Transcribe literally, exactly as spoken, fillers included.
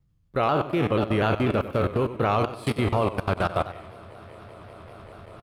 Prague کے بلدیاتی دفتر کو پراگ سٹی ہال کہا جاتا ہے۔